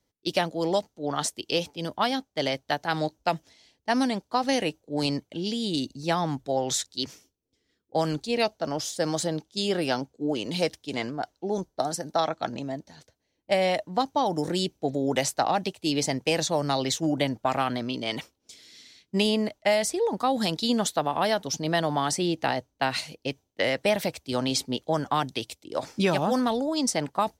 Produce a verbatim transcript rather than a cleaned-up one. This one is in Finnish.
ikään kuin loppuun asti ehtinyt ajattelee tätä, mutta tämmöinen kaveri kuin Lee Jampolski on kirjoittanut semmoisen kirjan kuin, hetkinen, mä lunttaan sen tarkan nimen täältä. Vapaudu riippuvuudesta, addiktiivisen persoonallisuuden paraneminen. Niin silloin kauhean kiinnostava ajatus nimenomaan siitä, että, että perfektionismi on addiktio. Joo. Ja kun mä luin sen kap,